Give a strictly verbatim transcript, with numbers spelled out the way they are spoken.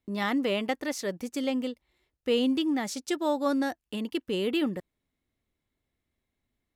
ഞാൻ വേണ്ടത്ര ശ്രദ്ധിച്ചില്ലെങ്കിൽ പെയിൻറിംഗ് നശിച്ചുപോകോന്ന് എനിക്ക് പേടിയുണ്ട്.